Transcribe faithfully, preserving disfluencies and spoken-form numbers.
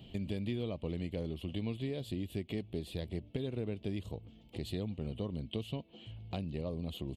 entendido la polémica de los últimos días y dice que, pese a que Pérez Reverte dijo que sea un pleno tormentoso, han llegado a una solución